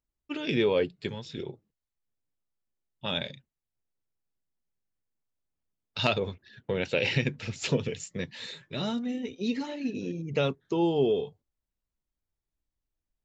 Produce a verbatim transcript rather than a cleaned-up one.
くらいでは行ってますよ。はい。あの、ごめんなさい。えっと、そうですね。ラーメン以外だと、